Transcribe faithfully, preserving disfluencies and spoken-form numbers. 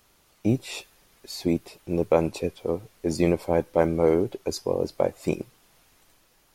Each suite in the Buntetto is unified by mode as well as by theme.